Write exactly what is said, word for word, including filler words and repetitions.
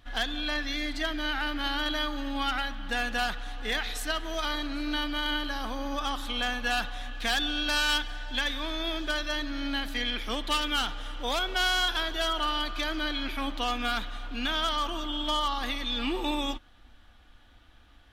الذي جمع مالا وعدده يحسب أن ماله أخلده كلا لينبذن في الحطمة وما أدراك ما الحطمة نار الله الموقدة